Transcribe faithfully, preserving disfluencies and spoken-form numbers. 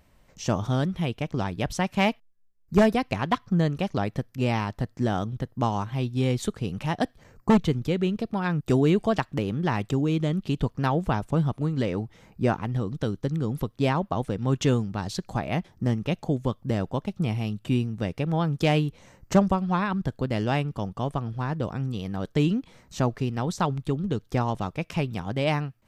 sọ hến hay các loại giáp xác khác. Do giá cả đắt nên các loại thịt gà, thịt lợn, thịt bò hay dê xuất hiện khá ít. Quy trình chế biến các món ăn chủ yếu có đặc điểm là chú ý đến kỹ thuật nấu và phối hợp nguyên liệu. Do ảnh hưởng từ tín ngưỡng Phật giáo, bảo vệ môi trường và sức khỏe nên các khu vực đều có các nhà hàng chuyên về các món ăn chay. Trong văn hóa ẩm thực của Đài Loan còn có văn hóa đồ ăn nhẹ nổi tiếng. Sau khi nấu xong chúng được cho vào các khay nhỏ để ăn.